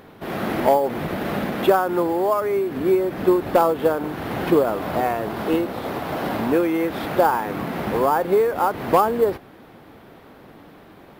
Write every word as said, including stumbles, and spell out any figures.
of January year two thousand twelve, and it's New Year's time right here at Balya.